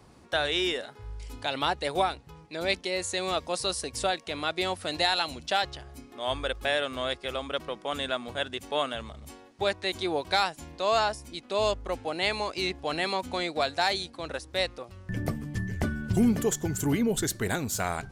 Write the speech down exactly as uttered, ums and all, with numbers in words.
Esta vida. Calmate, Juan. ¿No ves que ese es un acoso sexual que más bien ofende a la muchacha? No, hombre, pero no es que el hombre propone y la mujer dispone, hermano. Pues te equivocás. Todas y todos proponemos y disponemos con igualdad y con respeto. Juntos construimos esperanza